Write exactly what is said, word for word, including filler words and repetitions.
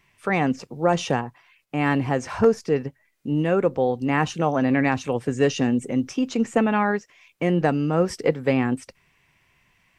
France, Russia, and has hosted notable national and international physicians in teaching seminars in the most advanced